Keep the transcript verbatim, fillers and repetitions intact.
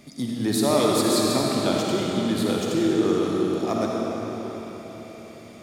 Il les a, c'est ces armes qu'il a achetées, il les a achetées euh, à Mâcon.